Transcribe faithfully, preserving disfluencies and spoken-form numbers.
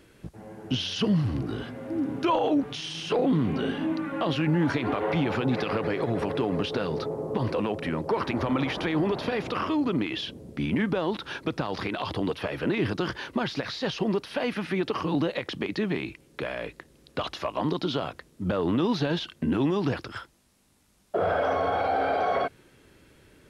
Zonde. Doodzonde. Als u nu geen papiervernietiger bij Overtoom bestelt. Want dan loopt u een korting van maar liefst tweehonderdvijftig gulden mis. Wie nu belt, betaalt geen achthonderdvijfennegentig, maar slechts zeshonderdvijfenveertig gulden ex-B T W. Kijk, dat verandert de zaak. Bel nul zes nul nul dertig.